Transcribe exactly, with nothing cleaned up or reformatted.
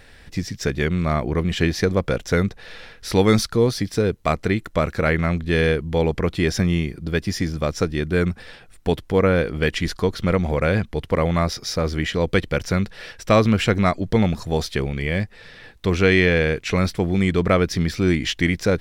dvetisícsedem na úrovni šesťdesiatdva percent. Slovensko síce patrí k pár krajinám, kde bolo proti jeseni dvetisícdvadsaťjeden v podpore väčší skok smerom hore. Podpora u nás sa zvýšila o päť percent. Stále sme však na úplnom chvoste únie. To, že je členstvo v únii dobrá vec, si mysleli štyridsať